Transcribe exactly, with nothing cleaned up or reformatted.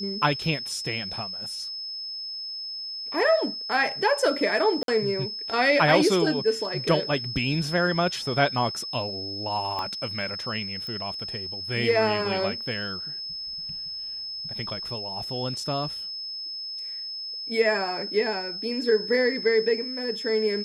mm. I can't stand hummus. I don't, I, that's okay. I don't blame you. I, I, I also used to dislike don't it. like beans very much, so that knocks a lot of Mediterranean food off the table. They yeah. really like their, I think like falafel and stuff. Yeah, yeah. Beans are very, very big in Mediterranean.